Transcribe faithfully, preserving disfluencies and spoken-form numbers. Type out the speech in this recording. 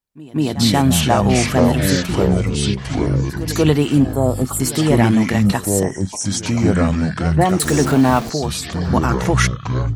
medkänsla och generositet. Skulle det inte existera några klasser? Vem skulle kunna påstå att forskning